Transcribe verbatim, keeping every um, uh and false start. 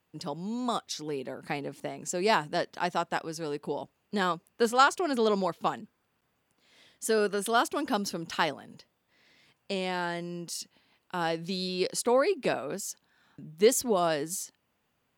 until much later kind of thing. So yeah, that I thought that was really cool. Now, this last one is a little more fun. So this last one comes from Thailand. And uh, the story goes, this was